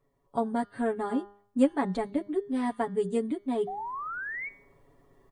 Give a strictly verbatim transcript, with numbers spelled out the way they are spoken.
Ông Macron nói, nhấn mạnh rằng đất nước Nga và người dân nước này